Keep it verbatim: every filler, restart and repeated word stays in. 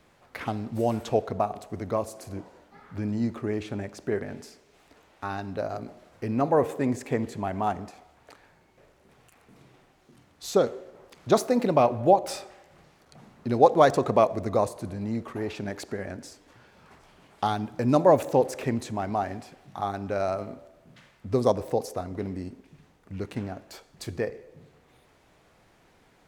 can one talk about with regards to the, the new creation experience? And um, a number of things came to my mind. So, just thinking about what, you know, what do I talk about with regards to the new creation experience? And a number of thoughts came to my mind, and uh, those are the thoughts that I'm going to be looking at today.